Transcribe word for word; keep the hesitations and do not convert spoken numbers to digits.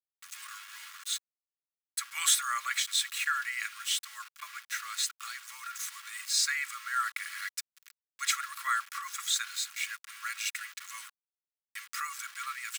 voter rolls. To bolster our election security and restore public trust, I voted for the Save America Act, which would require proof of citizenship when registering to vote, improve the ability of